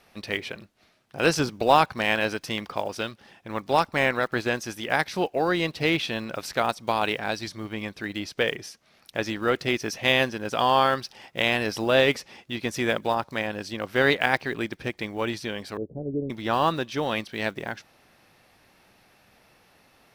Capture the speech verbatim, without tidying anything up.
orientation. Now this is Blockman, as a team calls him, and what Blockman represents is the actual orientation of Scott's body as he's moving in three D space. As he rotates his hands and his arms and his legs, you can see that Blockman is, you know, very accurately depicting what he's doing. So we're kind of getting beyond the joints. We have the actual